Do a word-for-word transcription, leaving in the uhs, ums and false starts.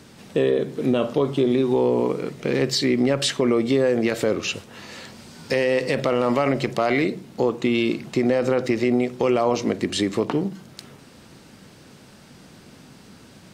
Ε, να πω και λίγο έτσι μια ψυχολογία ενδιαφέρουσα. Ε, επαναλαμβάνω και πάλι ότι την έδρα τη δίνει ο λαός με την ψήφο του.